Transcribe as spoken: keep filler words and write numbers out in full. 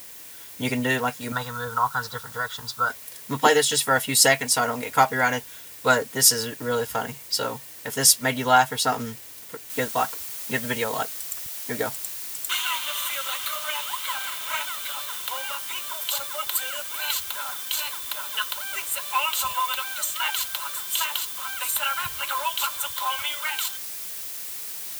You can do, like, you can make it move in all kinds of different directions. But I'm going to play this just for a few seconds so I don't get copyrighted. But this is really funny. So if this made you laugh or something, give, like, give the video a like. Here we go.